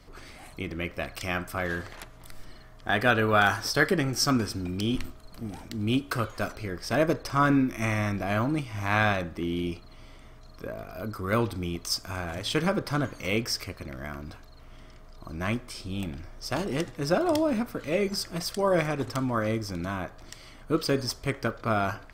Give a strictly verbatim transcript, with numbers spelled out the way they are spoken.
Need to make that campfire. I got to uh, start getting some of this meat meat cooked up here because I have a ton and I only had the, the grilled meats. Uh, I should have a ton of eggs kicking around. Oh, nineteen. Is that it? Is that all I have for eggs? I swore I had a ton more eggs than that. Oops, I just picked up uh,